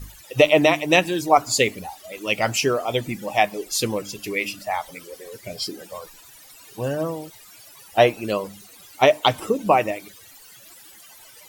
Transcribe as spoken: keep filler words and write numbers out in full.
And that and that there's a lot to say for that, right? Like, I'm sure other people had similar situations happening where they were kind of sitting there going, well, I, you know, I, I could buy that.